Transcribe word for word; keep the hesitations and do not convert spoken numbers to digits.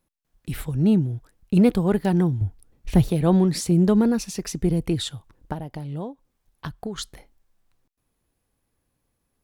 Η φωνή μου είναι το όργανό μου. Θα χαιρόμουν σύντομα να σας εξυπηρετήσω. Παρακαλώ, ακούστε.